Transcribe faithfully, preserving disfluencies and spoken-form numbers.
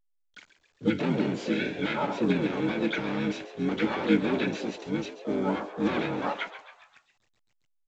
Redundancy may also be known by the terms majority voting systems or voting logic.